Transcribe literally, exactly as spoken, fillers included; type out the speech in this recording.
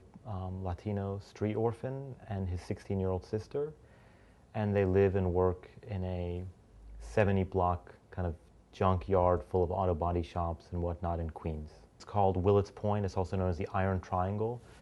um, Latino street orphan and his sixteen-year-old sister, and they live and work in a seventy block kind of junkyard full of auto body shops and whatnot in Queens. It's called Willets Point. It's also known as the Iron Triangle.